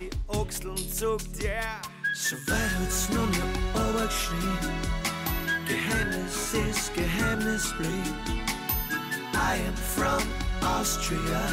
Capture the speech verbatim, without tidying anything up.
Ochsenzug, yeah. So wird's nun obergeschrieben. Geheimnis ist Geheimnis blieb. I am from Austria.